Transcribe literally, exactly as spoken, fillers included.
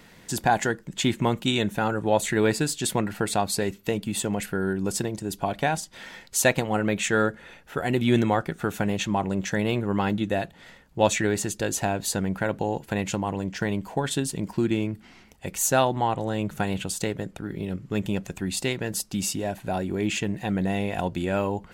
This is Patrick, the Chief Monkey and founder of Wall Street Oasis. Just wanted to first off say thank you so much for listening to this podcast. Second, want to make sure for any of you in the market for financial modeling training, remind you that Wall Street Oasis does have some incredible financial modeling training courses, including Excel modeling, financial statement through, you know, linking up the three statements, D C F, valuation, M and A, L B O,